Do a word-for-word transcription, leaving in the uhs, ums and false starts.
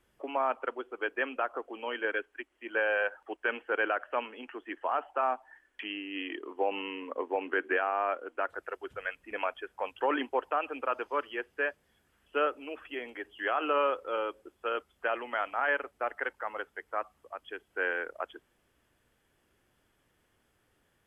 Acum trebuie să vedem dacă cu noile restricțiile putem să relaxăm inclusiv asta și vom, vom vedea dacă trebuie să menținem acest control. Important, într-adevăr, este să nu fie înghesuială, să stea lumea în aer, dar cred că am respectat aceste aceste